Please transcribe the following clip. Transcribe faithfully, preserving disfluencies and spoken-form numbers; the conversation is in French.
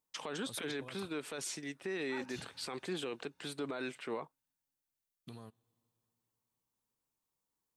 Je crois juste Parce que que j'ai plus de facilité et des trucs simplistes, j'aurais peut-être plus de mal, tu vois. dommage.